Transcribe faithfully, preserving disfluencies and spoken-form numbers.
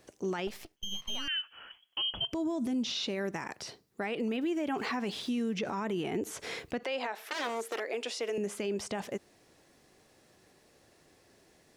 life. People will then share that, right? And maybe they don't have a huge audience, but they have friends that are interested in the same stuff.